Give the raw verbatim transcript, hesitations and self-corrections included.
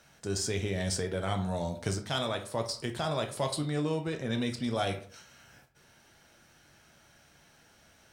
to sit here and say that I'm wrong, because it kind of like fucks. It kind of like fucks with me a little bit, and it makes me like.